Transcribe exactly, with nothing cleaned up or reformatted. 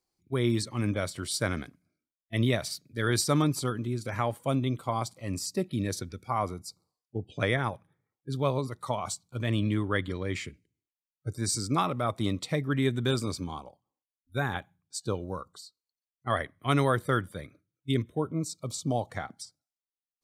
weighs on investor sentiment. And yes, there is some uncertainty as to how funding cost and stickiness of deposits will play out, as well as the cost of any new regulation. But this is not about the integrity of the business model. That still works. All right, on to our third thing, the importance of small caps.